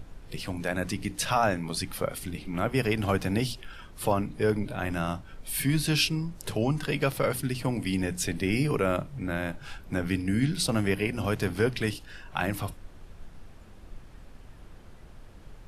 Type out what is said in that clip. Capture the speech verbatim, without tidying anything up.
deiner digitalen Musikveröffentlichung. Wir reden heute nicht von irgendeiner physischen Tonträgerveröffentlichung wie eine C D oder eine, eine Vinyl, sondern wir reden heute wirklich einfach